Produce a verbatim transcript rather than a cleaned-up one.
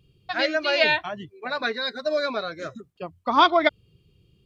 भाई हाँ जी बड़ा भाईचारा खत्म हो गया हमारा क्या? कहाँ कोई